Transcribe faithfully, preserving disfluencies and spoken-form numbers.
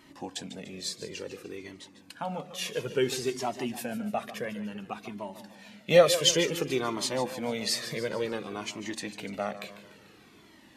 important that he's that he's ready for the games. How much of a boost is it to have Dean Furman back training then and back involved? Yeah, it was frustrating for Dean and myself. You know, he's he went away on international duty, came back.